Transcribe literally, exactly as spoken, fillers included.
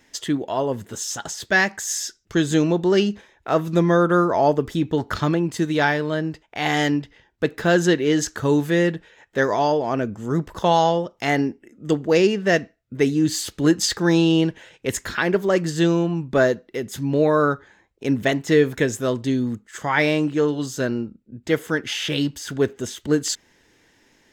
to all of the suspects, presumably, of the murder, all the people coming to the island, and because it is COVID, they're all on a group call, and the way that they use split screen, it's kind of like Zoom, but it's more inventive because they'll do triangles and different shapes with the split screen.